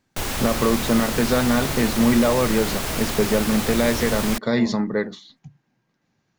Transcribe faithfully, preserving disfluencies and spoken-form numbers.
La producción artesanal es muy laboriosa, especialmente la de cerámica y sombreros.